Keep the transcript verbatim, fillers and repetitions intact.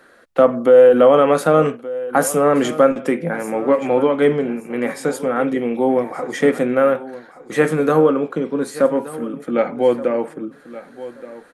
طب آه، لو انا مثلا حاسس ان انا مش بنتج، يعني موضوع موضوع جاي من من احساس من عندي من جوه، وح- وشايف ان انا وشايف ان ده هو اللي ممكن يكون السبب في ال- في الاحباط ده او في